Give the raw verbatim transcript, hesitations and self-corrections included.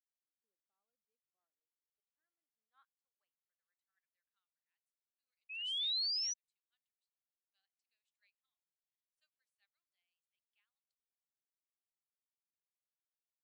who had followed Dick Varley, determined not to wait for the return of their comrades, who were in pursuit of the other two hunters, but to go straight home. So for several days they galloped